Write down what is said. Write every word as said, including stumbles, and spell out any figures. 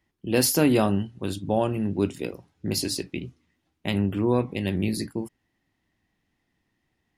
Lester Young was born in Woodville, Mississippi, and grew up in a musical family.